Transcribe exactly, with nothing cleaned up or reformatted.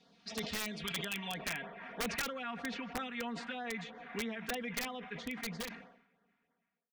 Stick hands with a game like that. Let's go to our official party on stage. We have David Gallop, the Chief Executive.